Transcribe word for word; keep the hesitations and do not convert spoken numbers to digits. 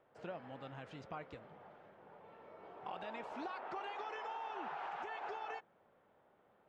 Ström och den här frisparken. Ja, den är flack och den går i mål! Den går i...